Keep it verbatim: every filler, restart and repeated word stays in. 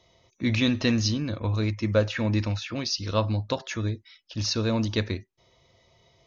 Nguyễn Tenzin aurait été battu en détention et si gravement torturé qu'il serait handicapé.